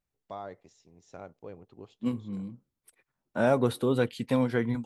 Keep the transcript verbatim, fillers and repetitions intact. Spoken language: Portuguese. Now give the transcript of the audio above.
parque, assim, sabe? Pô, é muito gostoso, cara. Uhum. É gostoso. Aqui tem um jardim